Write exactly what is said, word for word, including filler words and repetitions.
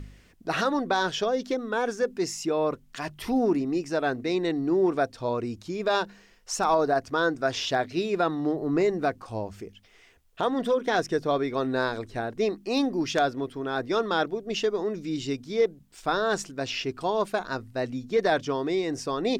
و همون بخش‌هایی که مرز بسیار قطوری میگذارن بین نور و تاریکی و سعادتمند و شقی و مؤمن و کافر. همونطور که از کتابیگان نقل کردیم، این گوشه از متون ادیان مربوط میشه به اون ویژگی فصل و شکاف اولیه در جامعه انسانی